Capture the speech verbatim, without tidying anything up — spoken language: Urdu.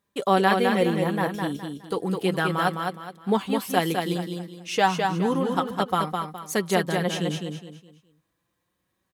اولاد نرینہ نہ تھی تو ان کے داماد محی السالکین شاہ نور الحق طپا سجادہ نشین